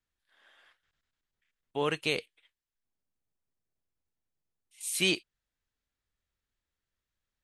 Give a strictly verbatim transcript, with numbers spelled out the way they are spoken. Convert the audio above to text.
Porque sí,